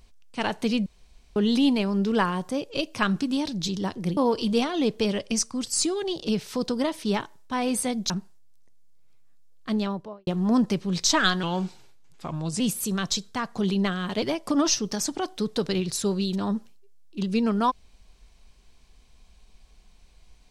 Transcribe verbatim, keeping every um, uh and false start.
caratterizzati da colline ondulate e campi di argilla grigia, ideale per escursioni e fotografia paesaggistica. Andiamo poi a Montepulciano, famosissima città collinare ed è conosciuta soprattutto per il suo vino. Il vino no